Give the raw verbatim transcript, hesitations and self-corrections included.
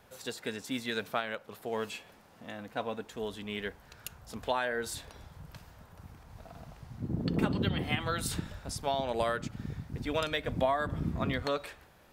It's just because it's easier than firing up with a forge. And a couple other tools you need are some pliers, uh, a couple different hammers, a small and a large. If you want to make a barb on your hook,